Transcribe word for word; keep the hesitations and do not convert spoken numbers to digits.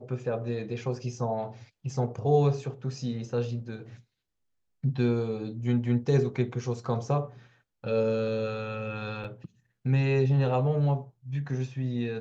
on peut faire des, des choses qui sont, qui sont pro, surtout s'il s'agit de, de, d'une, d'une thèse ou quelque chose comme ça. Euh, mais généralement, moi, vu que je suis